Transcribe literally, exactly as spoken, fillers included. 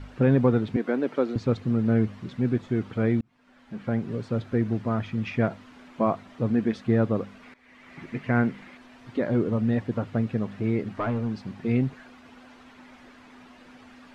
For anybody that's maybe in the prison system now, it's maybe too proud and think what's this Bible bashing shit, but they're maybe scared that they can't get out of their method of thinking of hate and violence and pain.